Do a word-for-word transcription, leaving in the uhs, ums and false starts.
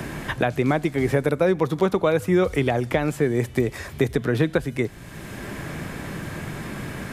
la temática que se ha tratado y, por supuesto, cuál ha sido el alcance de este, de este proyecto. Así que